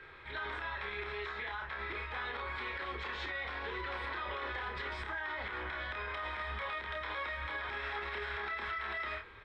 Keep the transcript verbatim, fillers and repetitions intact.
Zabijmy świat, niech ta noc nie kończy się, tylko z tobą tańczyć chcę.